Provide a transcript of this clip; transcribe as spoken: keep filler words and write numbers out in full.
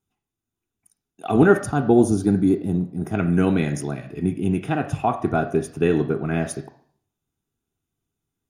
I wonder if Todd Bowles is going to be in, in kind of no man's land. And he, and he kind of talked about this today a little bit when I asked the